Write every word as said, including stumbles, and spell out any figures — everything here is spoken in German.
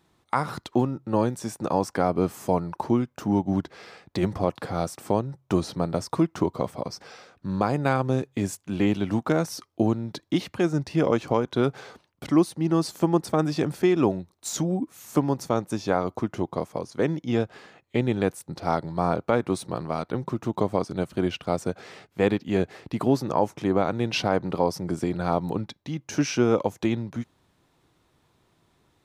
achtundneunzigsten Ausgabe von Kulturgut, dem Podcast von Dussmann, das Kulturkaufhaus. Mein Name ist Lele Lukas und ich präsentiere euch heute plus minus fünfundzwanzig Empfehlungen zu fünfundzwanzig Jahre Kulturkaufhaus. Wenn ihr in den letzten Tagen mal bei Dussmann wart, im Kulturkaufhaus in der Friedrichstraße, werdet ihr die großen Aufkleber an den Scheiben draußen gesehen haben und die Tische, auf denen Bücher